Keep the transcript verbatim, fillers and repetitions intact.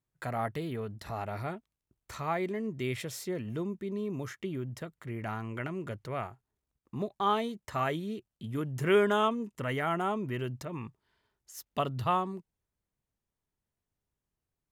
कराटेयोद्धारः थाईलेण्ड्देशस्य Lumpinee मुष्टियुद्धक्रीडाङ्गणं गत्वा muay Thai योद्धॄणां त्रयाणां विरुद्धं स्पर्धां